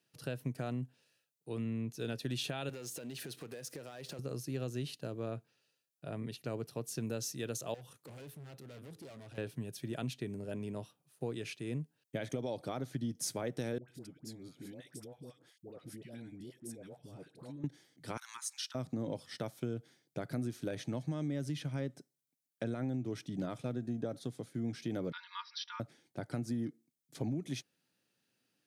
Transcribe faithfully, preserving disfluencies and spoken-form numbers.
treffen kann. Und äh, natürlich schade, dass es dann nicht fürs Podest gereicht hat aus ihrer Sicht, aber ähm, ich glaube trotzdem, dass ihr das auch geholfen hat oder wird ihr auch noch helfen jetzt für die anstehenden Rennen, die noch vor ihr stehen. Ja, ich glaube auch gerade für die zweite Hälfte, beziehungsweise für nächste Woche oder für die Rennen, die jetzt in der Woche halt kommen, gerade Massenstart, ne, auch Staffel, da kann sie vielleicht nochmal mehr Sicherheit erlangen durch die Nachlade, die da zur Verfügung stehen, aber dann im Massenstart, da kann sie vermutlich